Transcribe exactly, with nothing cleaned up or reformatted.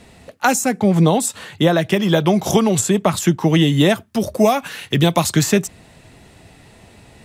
à sa convenance et à laquelle il a donc renoncé par ce courrier hier. Pourquoi ? Eh bien parce que cette